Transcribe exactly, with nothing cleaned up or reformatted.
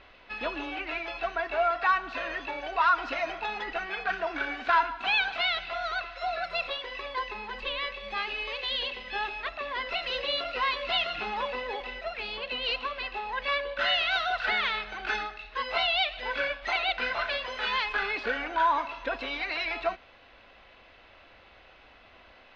有一日有没得战事不往前，公正跟龙玉山。前世可不计行军的多钱，再与你可安得天命姻缘应不顾，如日里头没不然有什么？并不是非知我明言，虽是我这几日中。